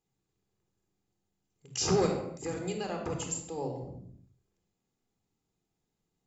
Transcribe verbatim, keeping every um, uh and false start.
джой верни на рабочий стол